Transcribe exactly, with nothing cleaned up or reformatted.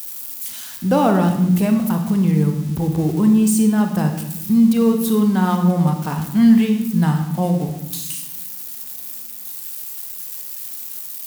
Dora Nkem Akụnyere bụbu onyeisi NAFDAC, ndị otu na-ahụ maka nri na ọgwụ.